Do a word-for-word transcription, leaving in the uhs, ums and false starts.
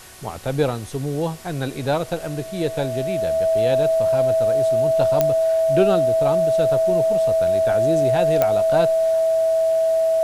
معتبرا سموه أن الإدارة الأمريكية الجديدة بقيادة فخامة الرئيس المنتخب دونالد ترامب ستكون فرصة لتعزيز هذه العلاقات